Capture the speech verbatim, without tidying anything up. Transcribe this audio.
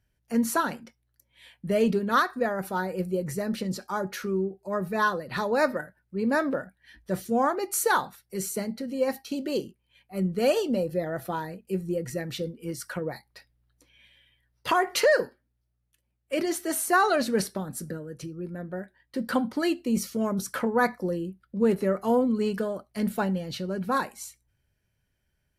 and signed. They do not verify if the exemptions are true or valid. However, remember, the form itself is sent to the F T B, and they may verify if the exemption is correct. Part two, it is the seller's responsibility, remember, to complete these forms correctly with their own legal and financial advice.